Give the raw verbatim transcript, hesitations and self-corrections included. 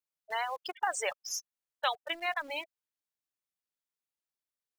Né? O que fazemos? Então, primeiramente,